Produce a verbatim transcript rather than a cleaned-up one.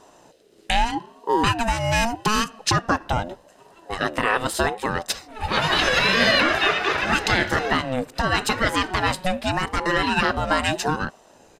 Én megvenném a csapatod. Mehatározod jót. Meg kell több bennünk, tőle csak azért nem estünk ki, mert ebből a ligából már nincs hova.